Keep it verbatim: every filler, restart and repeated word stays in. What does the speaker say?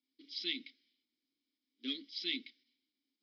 Sink. Don't sink.